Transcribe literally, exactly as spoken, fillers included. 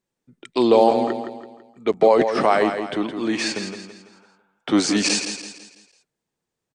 long the boy tried to listen to this